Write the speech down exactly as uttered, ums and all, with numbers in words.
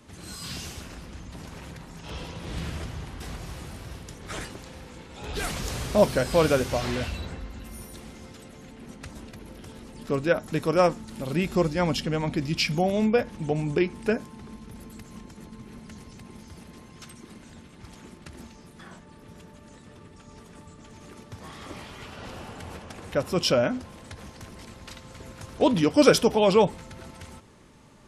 Ok, fuori dalle palle. Ricordia, ricordia, ricordiamoci che abbiamo anche dieci bombe, bombette. Cazzo c'è? Oddio, cos'è sto coso?